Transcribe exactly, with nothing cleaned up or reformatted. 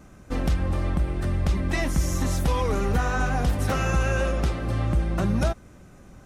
This is for a lifetime.